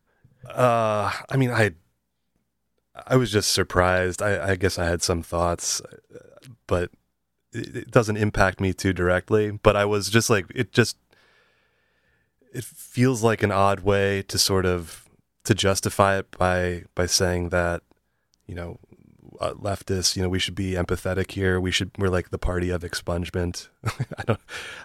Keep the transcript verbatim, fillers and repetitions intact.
Uh, I mean, I I was just surprised. I, I guess I had some thoughts, but it, it doesn't impact me too directly. But I was just like, it just, it feels like an odd way to sort of, to justify it by, by saying that, you know, uh, leftists, you know, we should be empathetic here. We should, we're like the party of expungement. I don't,